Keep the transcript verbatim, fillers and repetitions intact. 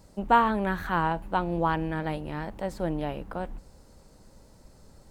บ้างนะคะบางวันอะไรอย่างเงี้ยแต่ส่วนใหญ่ก็